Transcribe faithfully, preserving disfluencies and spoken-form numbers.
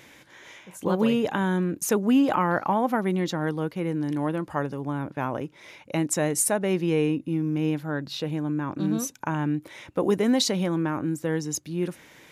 It's lovely. Well, we um, so we are all of our vineyards are located in the northern part of the Willamette Valley, and it's a sub-A V A. You may have heard Chehalem Mountains, mm-hmm. um, but within the Chehalem Mountains, there's this beautiful